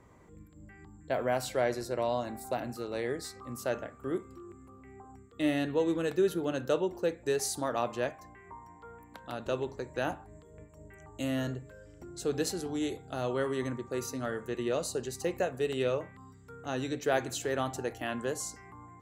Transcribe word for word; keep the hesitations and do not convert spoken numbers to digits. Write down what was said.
that rasterizes it all and flattens the layers inside that group. And what we want to do is we want to double click this smart object, uh, double click that, and so this is we uh, where we are going to be placing our video. So just take that video, uh, you could drag it straight onto the canvas,